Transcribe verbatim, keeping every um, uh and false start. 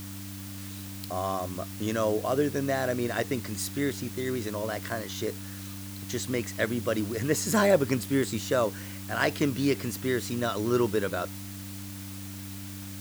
Um, you know, other than that, I mean, I think conspiracy theories and all that kind of shit just makes everybody, and this is how I have a conspiracy show, and I can be a conspiracy nut a little bit about